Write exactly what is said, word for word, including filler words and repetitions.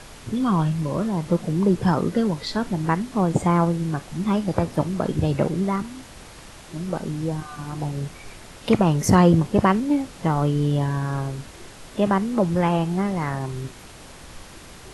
Đúng rồi, bữa là tôi cũng đi thử cái workshop làm bánh thôi sao, nhưng mà cũng thấy người ta chuẩn bị đầy đủ lắm. Chuẩn bị uh, bàn, cái bàn xoay một cái bánh á, rồi uh, cái bánh bông lan á là